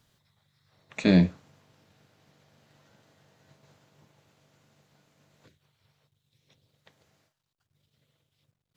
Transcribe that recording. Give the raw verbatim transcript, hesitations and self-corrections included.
¿Qué?